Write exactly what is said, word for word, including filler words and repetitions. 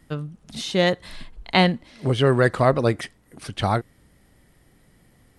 of shit. And was there a red carpet, like photography?